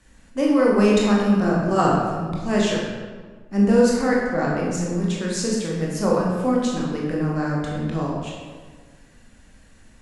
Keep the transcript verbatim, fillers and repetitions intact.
They were away talking about love and pleasure, and those heart-throbbings in which her sister had so unfortunately been allowed to indulge.